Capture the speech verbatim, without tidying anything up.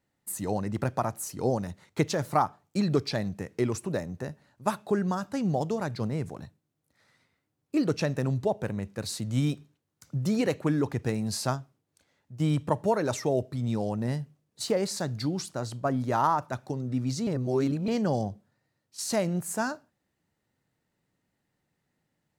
di preparazione che c'è fra il docente e lo studente va colmata in modo ragionevole. Il docente non può permettersi di dire quello che pensa, di proporre la sua opinione, sia essa giusta, sbagliata, condivisibile o meno, senza